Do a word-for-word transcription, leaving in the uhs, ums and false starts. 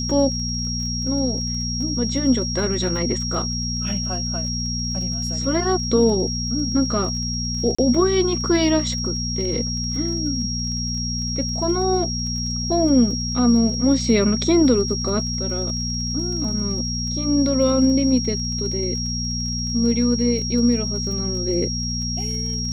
歩の、うん。ま、順序ってあるじゃないですか。はいはいはい。ありますありそれます。だと、うん。なんか、お覚えにくいらしくって。うーん。で、この本、あの、もし、あの、Kindle とかあったら、あうん。の、Kindle Unlimited で無料で読めるはずなので、ええ。